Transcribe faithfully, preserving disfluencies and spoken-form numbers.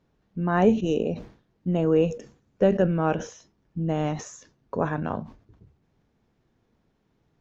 Mae hi newid dy gymorth nes gwahanol.